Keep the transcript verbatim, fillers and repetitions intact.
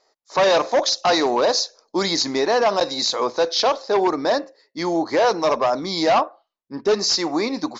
Firefox آي أو إس ur yezmir ara ad yesɛu tatchart tawurmant i ugar n ṛebɛemya n tansiwin deg